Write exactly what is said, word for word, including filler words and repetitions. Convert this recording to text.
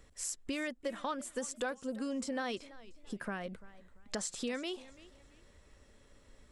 "Spirit that haunts this dark lagoon tonight," he cried, "dost hear me?"